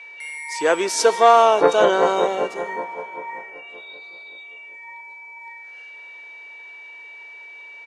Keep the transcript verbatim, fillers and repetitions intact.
si avesse fatta nata